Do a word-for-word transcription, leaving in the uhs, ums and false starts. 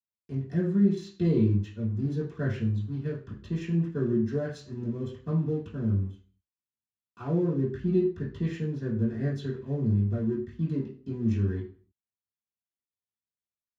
In every stage of these oppressions we have petitioned for redress in the most humble terms. Our repeated petitions have been answered only by repeated injury.